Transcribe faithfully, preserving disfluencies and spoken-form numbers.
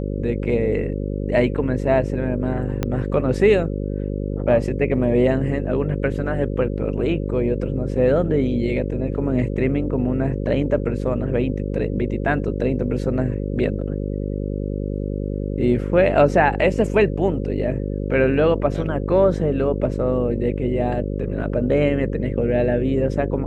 de que ahí comencé a hacerme más, más conocido. Para decirte que me veían gen- algunas personas de Puerto Rico y otros no sé de dónde, y llegué a tener como en streaming como unas treinta personas, veinte, tre- veinte y tanto, treinta personas viéndome. Y fue, o sea, ese fue el punto ya. Pero luego pasó Claro. una cosa y luego pasó ya que ya terminó la pandemia, tenías que volver a la vida, o sea, como